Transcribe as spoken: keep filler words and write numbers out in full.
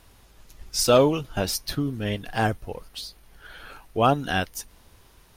Seoul has two main airports, one at